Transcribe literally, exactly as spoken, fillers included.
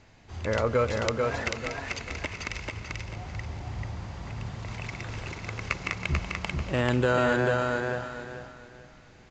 Here, I'll go, here, I'll go, here, I'll go. And, uh... And, uh